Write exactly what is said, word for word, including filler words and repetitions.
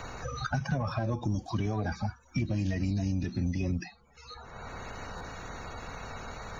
Ha trabajado como coreógrafa y bailarina independiente.